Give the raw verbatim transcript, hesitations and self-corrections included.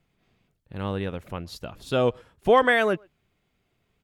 and all the other fun stuff. So for Maryland,